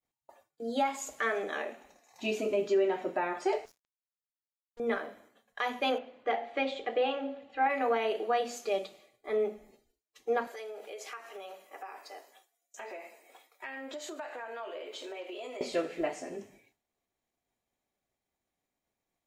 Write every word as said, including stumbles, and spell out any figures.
Yes and no. Do you think they do enough about it? No. I think that fish are being thrown away, wasted, and nothing is happening about it. Okay. And just from background knowledge, maybe in this geography lesson,